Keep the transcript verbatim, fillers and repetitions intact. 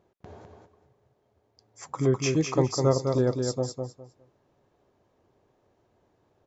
включи концерт лепса